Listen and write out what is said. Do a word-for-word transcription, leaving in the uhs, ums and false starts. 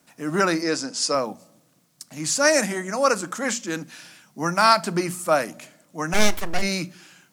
It really isn't so. He's saying here, you know what, as a Christian, we're not to be fake. We're not to be